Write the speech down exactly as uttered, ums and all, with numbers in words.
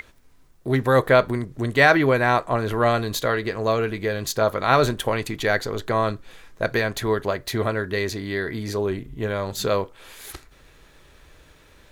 we broke up when when Gabby went out on his run and started getting loaded again and stuff. And I was in twenty-two Jacks. I was gone. That band toured like two hundred days a year easily, you know. So